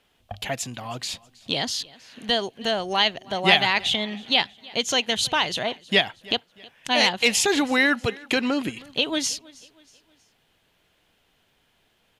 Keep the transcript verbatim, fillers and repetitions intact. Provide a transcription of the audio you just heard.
Cats and dogs. Yes. The the live the live yeah. action. Yeah. It's like they're spies, right? Yeah. Yep. I have. It's such a weird but good movie. It was